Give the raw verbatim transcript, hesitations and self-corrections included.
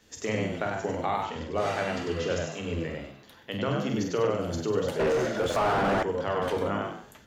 standing platform options without having to adjust anything. And don't get me started on the storage space. The five micro power program.